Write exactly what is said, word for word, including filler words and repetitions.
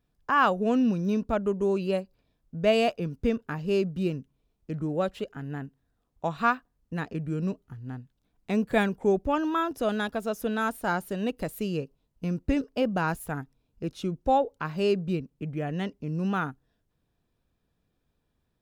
a wɔn mu nyimpa dodow yɛ bɛyɛ mpem ahaebien aduowɔtwe anan, ɔha na aduonu anan. Nkran kuropɔn Mountaion n'ankasa so n'asase ne kɛse yɛ mpem ebaasa ekyirpɔw ahaebien aduanan enum a